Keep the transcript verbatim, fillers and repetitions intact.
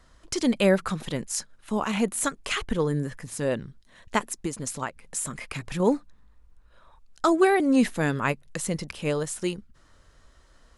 Did an air of confidence, for I had sunk capital in the concern. That's business-like, sunk capital. Oh, we're a new firm, I assented carelessly.